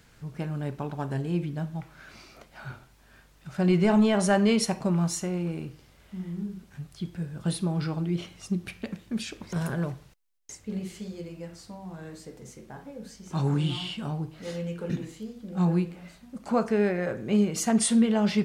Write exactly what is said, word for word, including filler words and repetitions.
auquel on n'avait pas le droit d'aller, évidemment. Enfin, les dernières années, ça commençait mmh. un petit peu. Heureusement, aujourd'hui, ce n'est plus la même chose. Ah, non. Puis les filles et les garçons, euh, c'était séparé aussi. Ah oui, ah oui. Il y avait une école de filles. Ah oui. Quoique, mais ça ne se mélangeait